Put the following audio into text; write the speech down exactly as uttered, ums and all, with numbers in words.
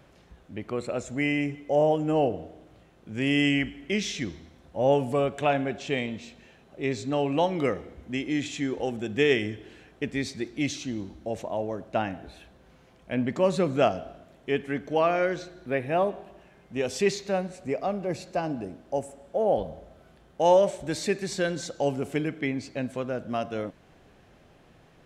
Because as we all know, the issue of uh, climate change is no longer the issue of the day, it is the issue of our times. And because of that, it requires the help, the assistance, the understanding of all of the citizens of the Philippines, and for that matter,